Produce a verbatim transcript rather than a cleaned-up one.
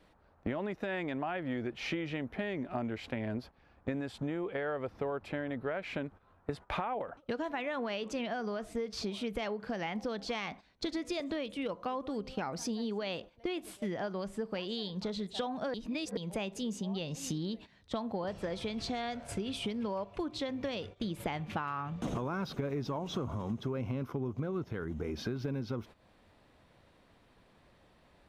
The only thing, in my view, that Xi Jinping understands in this new era of authoritarian aggression is power. 有看法认为，鉴于俄罗斯持续在乌克兰作战，这支舰队具有高度挑衅意味。对此，俄罗斯回应，这是中俄内部在进行演习。中国则宣称，此一巡逻不针对第三方。Alaska is also home to a handful of military bases and is of